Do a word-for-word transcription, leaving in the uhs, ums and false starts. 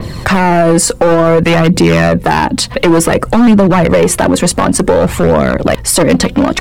cause, or the idea that it was like only the white race that was responsible for like certain technological